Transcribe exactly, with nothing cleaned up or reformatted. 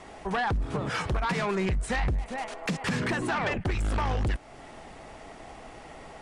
rapper, but I only attack, cause I'm in beast mode.